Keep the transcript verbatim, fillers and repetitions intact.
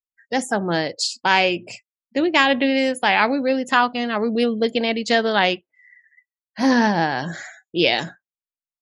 That's so much. Like, do we gotta do this? Like, are we really talking? Are we really looking at each other? Like, yeah.